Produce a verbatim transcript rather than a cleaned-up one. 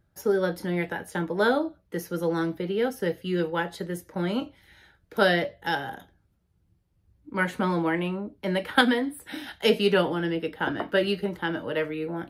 Absolutely love to know your thoughts down below. This was a long video, so if you have watched to this point, put uh, Marshmallow Morning in the comments if you don't want to make a comment, but you can comment whatever you want.